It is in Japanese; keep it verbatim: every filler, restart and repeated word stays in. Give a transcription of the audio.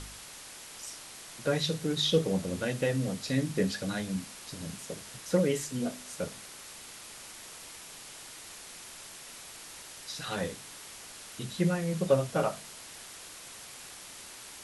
外食しようと思っても大体もうチェーン店しかないんじゃないですか。それは言い過ぎなんですか？はい。駅前とかだったら